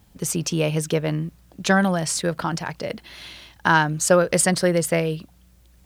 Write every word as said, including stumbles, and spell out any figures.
the C T A has given journalists who have contacted. Um, so essentially they say,